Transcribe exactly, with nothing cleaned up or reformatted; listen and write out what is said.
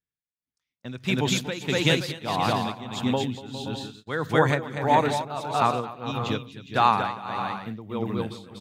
And the people, and the people spake against, against God, God and against Moses, Moses. Wherefore have you brought us up out of Egypt to die in the wilderness?